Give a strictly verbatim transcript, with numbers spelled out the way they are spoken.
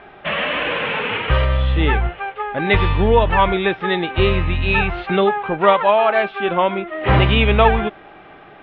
Shit. A nigga grew up, homie, listening to Eazy-E, Snoop, Corrupt, all that shit, homie. Nigga, even though we was